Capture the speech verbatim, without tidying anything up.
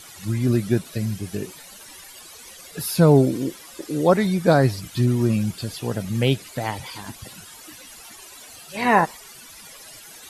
really good thing to do. So what are you guys doing to sort of make that happen? Yeah.